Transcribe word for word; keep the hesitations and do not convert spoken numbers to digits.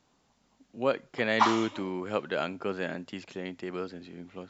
what can I do to help the uncles and aunties clearing tables and sweeping floors